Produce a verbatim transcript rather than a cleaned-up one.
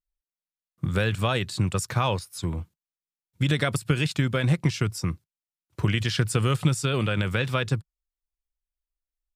Weltweit nimmt das Chaos zu. Wieder gab es Berichte über einen Heckenschützen, politische Zerwürfnisse und eine weltweite